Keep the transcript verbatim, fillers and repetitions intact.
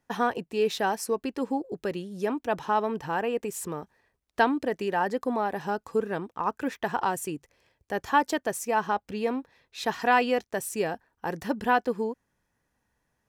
इत्येषा स्वपितुः उपरि यं प्रभावं धारयति स्म तं प्रति राजकुमारः खुर्रम् आकृष्टः आसीत्, तथा च तस्याः प्रियं शह्र्यार् तस्य अर्धभ्रातुः